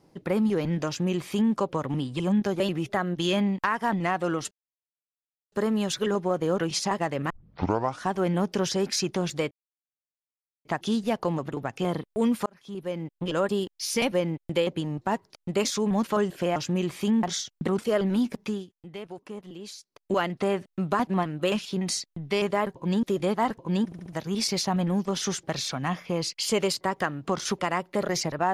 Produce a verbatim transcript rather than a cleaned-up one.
El premio en dos mil cinco por Million Dollar también ha ganado los premios Globo de Oro y Saga de Mar. Ha trabajado en otros éxitos de taquilla como Brubaker, Unforgiven, Glory, Seven, Deep Impact, The Sum of All Fears Things, Bruce Almighty, The Bucket List, Wanted, Batman Begins, The Dark Knight y The Dark Knight Rises. A menudo sus personajes se destacan por su carácter reservado